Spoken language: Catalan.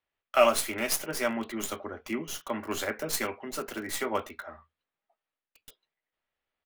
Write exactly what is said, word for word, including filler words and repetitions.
A les finestres hi ha motius decoratius com rosetes i alguns de tradició gòtica.